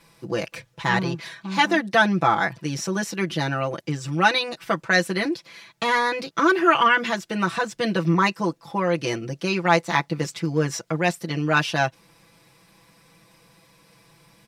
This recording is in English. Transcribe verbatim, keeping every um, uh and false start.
Wick, Patty. Mm-hmm. Heather Dunbar, the Solicitor General, is running for president, and on her arm has been the husband of Michael Corrigan, the gay rights activist who was arrested in Russia.